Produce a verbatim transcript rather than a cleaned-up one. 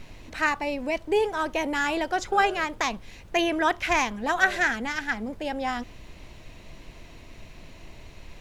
พาไปเวดดิ้งออร์แกไนซ์แล้วก็ช่วยงานแต่งธีมรถแข่งแล้วอาหารนะอาหารมึงเตรียมยัง